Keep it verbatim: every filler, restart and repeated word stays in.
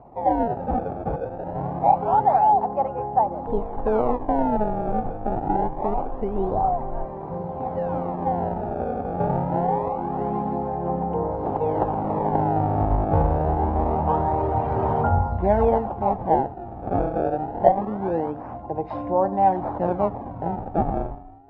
I'm getting excited. He's so funny, but not pretty. Gary Papa, seventy years of extraordinary service